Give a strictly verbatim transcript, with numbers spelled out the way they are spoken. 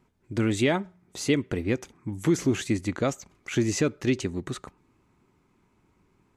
Друзья, всем привет! Вы слушаете эс ди каст, шестьдесят третий выпуск.